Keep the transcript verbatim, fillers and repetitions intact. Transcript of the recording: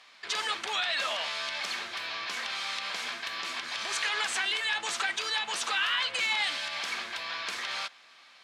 ¡Yo no puedo! ¡Busca una salida! ¡Busca ayuda! ¡Busca a alguien!